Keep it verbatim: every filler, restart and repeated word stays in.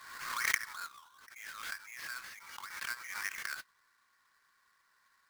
Fue quemado y los cenizas se encuentran en el gas.